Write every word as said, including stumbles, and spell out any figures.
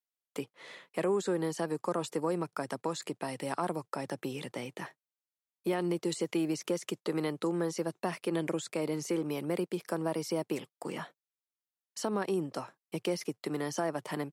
ja ruusuinen sävy korosti voimakkaita poskipäitä ja arvokkaita piirteitä. Jännitys ja tiivis keskittyminen tummensivat pähkinänruskeiden silmien meripihkan värisiä pilkkuja. Sama into ja keskittyminen saivat hänen